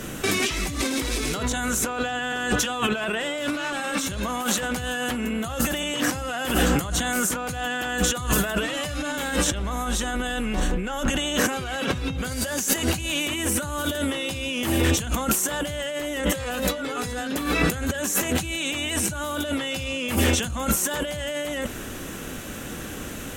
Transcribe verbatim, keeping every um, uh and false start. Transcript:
نو چند ساله جاولره مش ماجمن ناگری خبر نو چند ساله جاولره مش ماجمن ناگری خبر من دستکی ظالمی چهار سره دگلازن من دستکی ظالمی چهار سره